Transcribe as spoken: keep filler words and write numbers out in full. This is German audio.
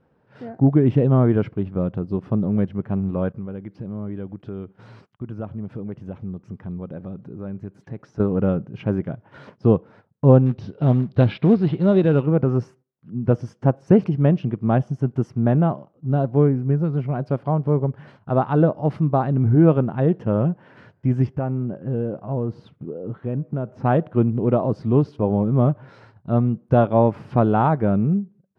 Ja. Google ich ja immer mal wieder Sprichwörter, so von irgendwelchen bekannten Leuten, weil da gibt es ja immer mal wieder gute, gute Sachen, die man für irgendwelche Sachen nutzen kann, whatever, seien es jetzt Texte oder scheißegal. So, und ähm, da stoße ich immer wieder darüber, dass es, dass es tatsächlich Menschen gibt, meistens sind das Männer, na, wohl, mir sind schon ein, zwei Frauen vorgekommen, aber alle offenbar in einem höheren Alter, die sich dann äh, aus Rentnerzeitgründen oder aus Lust, warum auch immer, ähm, darauf verlagern,